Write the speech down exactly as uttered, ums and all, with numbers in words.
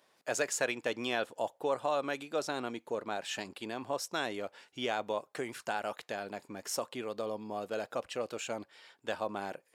Ezek szerint egy nyelv akkor hal meg igazán, amikor már senki nem használja, hiába könyvtárak telnek meg szakirodalommal vele kapcsolatosan, de ha már